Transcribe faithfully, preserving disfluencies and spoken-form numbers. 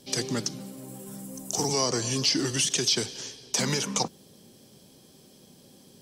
Tekmedim. Kurgarı, yinçi, ögüz keçe, temir kap...